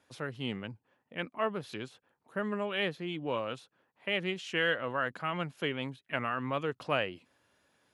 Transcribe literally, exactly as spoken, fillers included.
are human, and Arbutus, criminal as he was, had his share of our common feelings and our mother clay.